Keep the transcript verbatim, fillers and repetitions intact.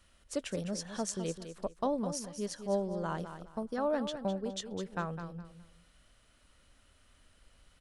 Citrinus has lived for almost his whole life on the orange on which we found him.